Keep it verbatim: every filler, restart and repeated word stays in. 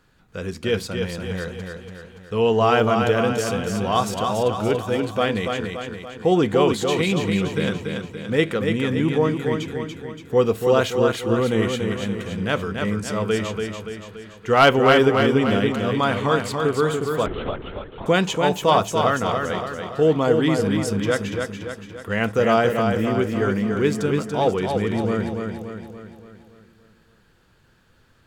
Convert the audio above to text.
that his gifts I may inherit. Though alive, I'm dead in sin, and lost to all good things by nature. Holy Ghost, change me within, make of me a newborn creature, for the flesh works ruination and can never gain salvation. Drive away the gloomy night of my heart's perverse reflection. Quench all thoughts that are not right. Hold my reason in subjection. Grant that I from thee with yearning wisdom always may be learning.